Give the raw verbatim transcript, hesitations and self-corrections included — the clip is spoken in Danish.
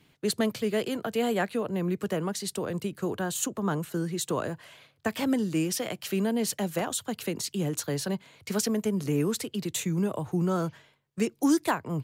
Hvis man klikker ind, og det har jeg gjort nemlig på danmarkshistorien punktum d k, der er super mange fede historier, der kan man læse, at kvindernes erhvervsfrekvens i halvtredserne, det var simpelthen den laveste i det tyvende århundrede. Ved udgangen